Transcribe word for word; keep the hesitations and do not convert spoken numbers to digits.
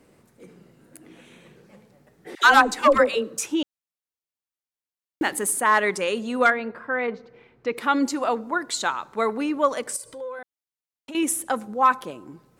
On October eighteenth, that's a Saturday, you are encouraged to come to a workshop where we will explore the pace of walking